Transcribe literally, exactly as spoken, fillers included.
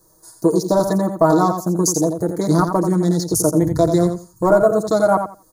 तो इस तरह से मैं पहला ऑप्शन को सिलेक्ट करके यहाँ पर जो मैंने इसको सबमिट कर दिया। और अगर दोस्तों अगर आप